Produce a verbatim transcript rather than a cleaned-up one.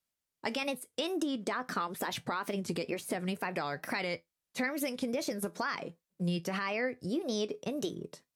Again, it's indeed.com slash profiting to get your seventy-five dollars credit. Terms and conditions apply. Need to hire? You need Indeed.